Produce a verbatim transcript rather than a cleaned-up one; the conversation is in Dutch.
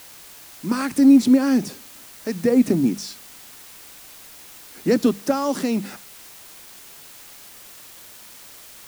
Maakte niets meer uit. Het deed hem niets. Je hebt totaal geen